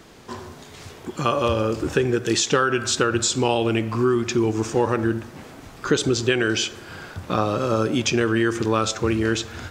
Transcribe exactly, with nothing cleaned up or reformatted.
uh, the thing that they started, started small, and it grew to over four hundred Christmas dinners uh, each and every year for the last twenty years.